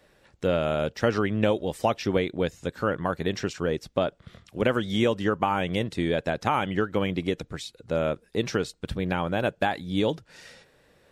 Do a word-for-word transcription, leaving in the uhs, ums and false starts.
the Treasury note will fluctuate with the current market interest rates, but whatever yield you're buying into at that time, you're going to get the the interest between now and then at that yield.